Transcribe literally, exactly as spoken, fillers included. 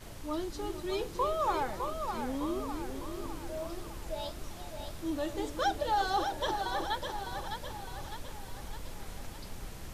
One, two, three, four. Un, dos, tres, cuatro.